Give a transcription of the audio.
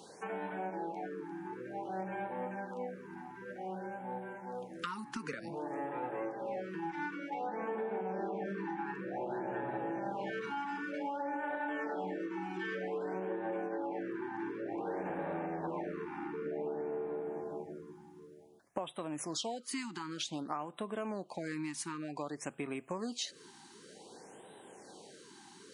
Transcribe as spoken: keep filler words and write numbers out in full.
Autogram. Poštovani slušalci, u današnjem autogramu u kojem je s vama Gorica Pilipović